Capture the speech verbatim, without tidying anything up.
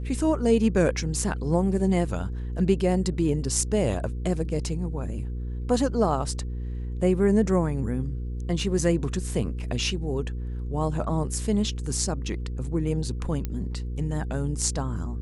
She thought Lady Bertram sat longer than ever and began to be in despair of ever getting away. But at last they were in the drawing-room, and she was able to think as she would, while her aunts finished the subject of William's appointment in their own style.